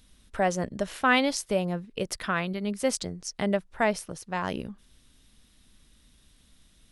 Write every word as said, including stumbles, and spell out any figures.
present the finest thing of its kind in existence and of priceless value.